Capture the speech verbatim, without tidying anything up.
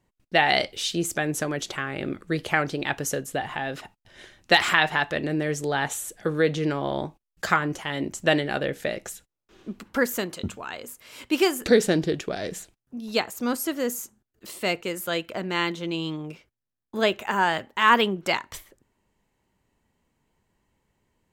that she spends so much time recounting episodes that have that have happened, and there's less original content than in other fics. Percentage-wise. Because... Percentage-wise. Yes, most of this fic is, like, imagining, like, uh, adding depth